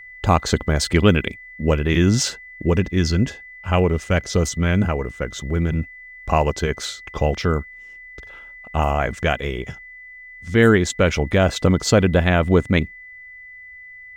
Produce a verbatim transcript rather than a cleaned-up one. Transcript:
toxic masculinity, what it is, what it isn't, how it affects us men, how it affects women, politics, culture. Uh, I've got a very special guest I'm excited to have with me.